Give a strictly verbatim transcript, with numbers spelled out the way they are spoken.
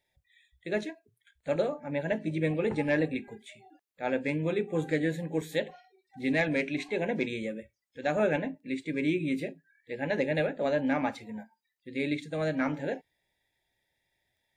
ঠিক আছে, ধরো আমি এখানে পিজি বেঙ্গলি জেনারেলে ক্লিক করছি, তাহলে বেঙ্গলি পোস্ট গ্রাজুয়েশন কোর্সের জেনারেল মেরিট লিস্টে এখানে বেরিয়ে যাবে। তো দেখো এখানে লিস্টে বেরিয়ে গিয়েছে, তো এখানে দেখে নেবে তোমাদের নাম আছে কিনা। যদি এই লিস্টে তোমাদের নাম থাকে